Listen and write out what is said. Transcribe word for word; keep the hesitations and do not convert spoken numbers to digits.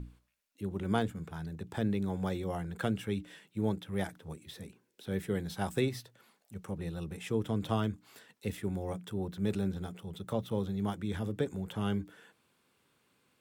your woodland management plan, and depending on where you are in the country, you want to react to what you see. So if you're in the southeast, you're probably a little bit short on time. If you're more up towards the Midlands and up towards the Cotswolds, and you might be you have a bit more time,